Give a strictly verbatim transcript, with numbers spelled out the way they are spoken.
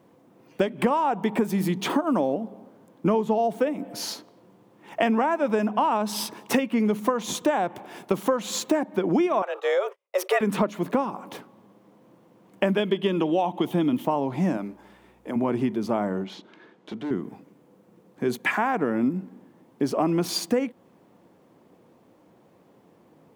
That God, because he's eternal, knows all things. And rather than us taking the first step, the first step that we ought to do is get in touch with God. And then begin to walk with him and follow him in what he desires to do. His pattern is unmistakable.